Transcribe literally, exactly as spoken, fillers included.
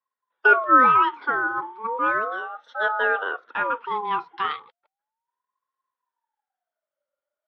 It really told the brilliance you noticed on the previous day.